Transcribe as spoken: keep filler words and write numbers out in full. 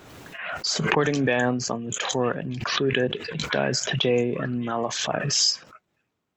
Supporting bands on the tour included It Dies Today and Malefice.